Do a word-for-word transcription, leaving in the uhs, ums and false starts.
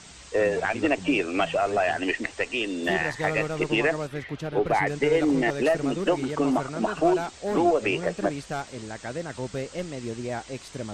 عندنا كتير ما شاء الله يعني مش محتاجين حاجات كتيرة. وبعدين لازم الزوج يكون محفوظ جوه بيتك.